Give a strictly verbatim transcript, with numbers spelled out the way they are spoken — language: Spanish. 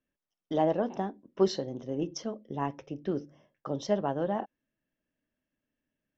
La derrota puso en entredicho la actitud conservadora